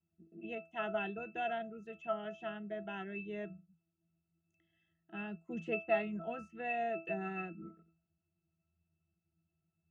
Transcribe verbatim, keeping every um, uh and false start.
یک تولد دارن روز چهارشنبه برای کوچکترین عضو